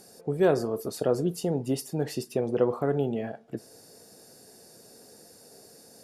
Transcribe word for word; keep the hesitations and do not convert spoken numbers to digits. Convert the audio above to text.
увязываться с развитием действенных систем здравоохранения,